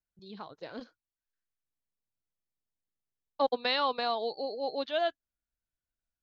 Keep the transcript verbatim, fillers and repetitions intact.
你好这样。哦，没有没有，我我我我觉得